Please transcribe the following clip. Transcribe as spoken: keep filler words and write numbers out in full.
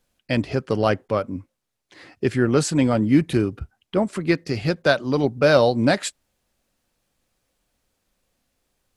and hit the like button. If you're listening on YouTube, don't forget to hit that little bell next